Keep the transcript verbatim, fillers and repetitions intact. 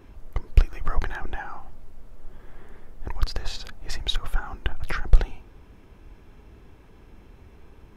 completely broken out now. And what's this? He seems to have found a trampoline.